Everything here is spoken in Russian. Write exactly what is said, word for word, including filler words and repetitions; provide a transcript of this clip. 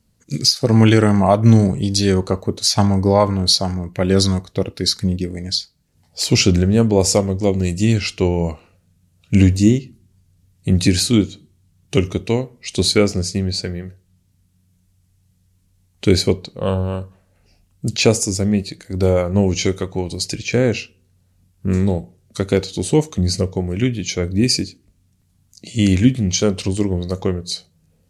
сформулируем одну идею, какую-то самую главную, самую полезную, которую ты из книги вынес. Слушай, для меня была самая главная идея, что людей интересует только то, что связано с ними самими. То есть вот часто заметьте, когда нового человека какого-то встречаешь, ну, какая-то тусовка, незнакомые люди, человек десять, и люди начинают друг с другом знакомиться.